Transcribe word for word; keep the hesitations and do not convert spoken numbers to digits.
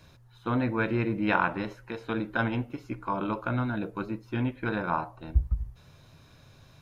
Sono i guerrieri di Hades che solitamente si collocano nelle posizioni più elevate.